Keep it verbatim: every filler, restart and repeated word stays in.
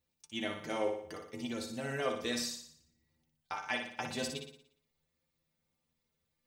you know, go, go. And he goes, no, no, no, this, I, I I just need